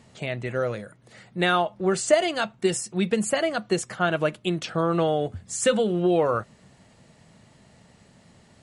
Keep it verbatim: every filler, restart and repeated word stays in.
Can did earlier. Now, we're setting up this, we've been setting up this kind of like internal civil war